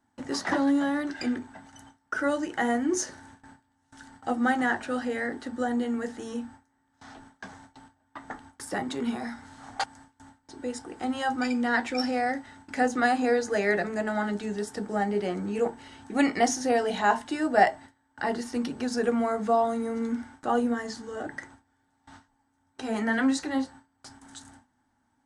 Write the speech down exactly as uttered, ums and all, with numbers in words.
Take this curling iron and curl the ends of my natural hair to blend in with the extension hair. So basically any of my natural hair, because my hair is layered, I'm going to want to do this to blend it in. You don't, you wouldn't necessarily have to, but I just think it gives it a more volume, volumized look. Okay, and then I'm just going to